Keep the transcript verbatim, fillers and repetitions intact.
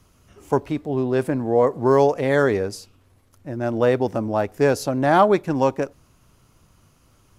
for people who live in rural areas and then label them like this. So now we can look at